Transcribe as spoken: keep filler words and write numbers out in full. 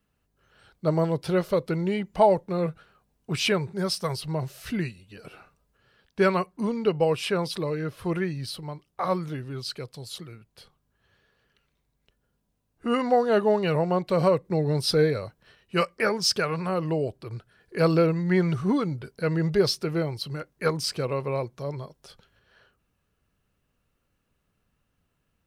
När man har träffat en ny partner och känt nästan som man flyger. Denna underbar känsla och eufori som man aldrig vill ska ta slut. Hur många gånger har man inte hört någon säga: jag älskar den här låten, eller min hund är min bästa vän som jag älskar över allt annat.